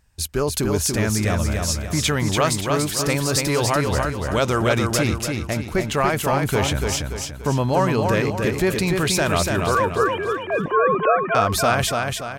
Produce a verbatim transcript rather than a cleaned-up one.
is built to withstand the elements, featuring rust-proof stainless steel hardware, weather-ready teak, and quick-dry foam cushions. For Memorial Day, get fifteen percent off your Burrow. Um, slash, slash,